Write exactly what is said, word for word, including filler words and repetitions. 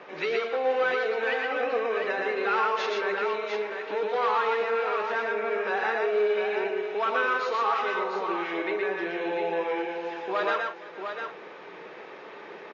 ذي قوة عند ذي العرش مكين مطاع ثم أمين وما صاحبكم بمجنون.